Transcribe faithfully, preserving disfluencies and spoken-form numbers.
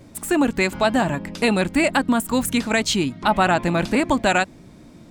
С эм эр тэ в подарок. эм эр тэ от московских врачей. Аппарат эм эр тэ полтора.